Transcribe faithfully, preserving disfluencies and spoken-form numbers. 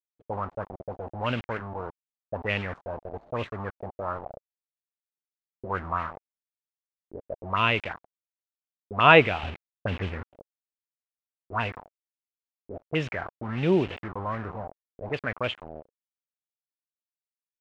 for one second, because there's one important word that Daniel said that is so significant for our life. The word my. My God. My God sent his angel. My God. His God, who knew that he belonged to him. I guess my question is,